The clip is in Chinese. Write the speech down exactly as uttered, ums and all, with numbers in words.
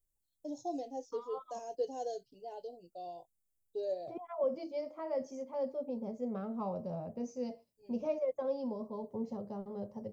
但是后面他其实大家对他的评价都很高。对对啊，我就觉得他的其实他的作品还是蛮好的，但是你看一下张艺谋和冯小刚的他的